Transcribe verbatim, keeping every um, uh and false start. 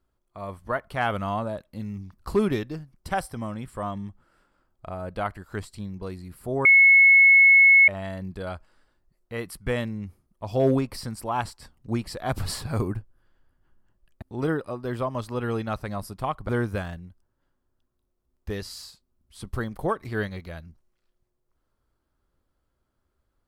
of Brett Kavanaugh that included testimony from uh, Doctor Christine Blasey Ford. And uh, it's been a whole week since last week's episode. Liter- there's almost literally nothing else to talk about other than this Supreme Court hearing again.